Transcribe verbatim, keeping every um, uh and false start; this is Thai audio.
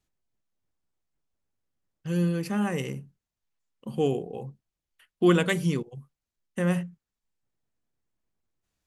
เออใช่โอ้โหพูดแล้วก็หิวใช่ไหม